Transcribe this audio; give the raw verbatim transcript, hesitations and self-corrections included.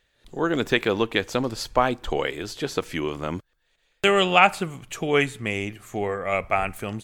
We're going to take a look at some of the spy toys, just a few of them. There were lots of toys made for uh, Bond films.